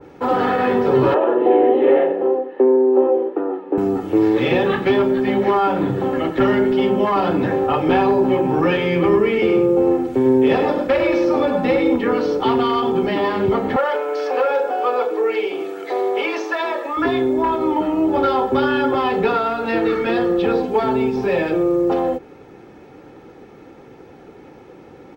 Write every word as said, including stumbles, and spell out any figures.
In fifty-one, McCurkey won a medal for bravery. In the face of a dangerous, unarmed man, McCurk stood for the free. He said, make one move and I'll fire my gun, and he meant just what he said.